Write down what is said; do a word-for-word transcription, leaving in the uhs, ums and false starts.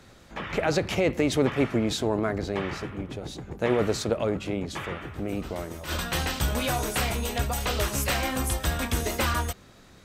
As a kid, these were the people you saw in magazines that you just... They were the sort of O Gs for me growing up. We always hanging up a